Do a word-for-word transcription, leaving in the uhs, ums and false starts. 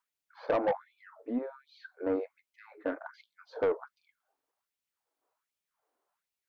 Some of your views may be taken as conservative.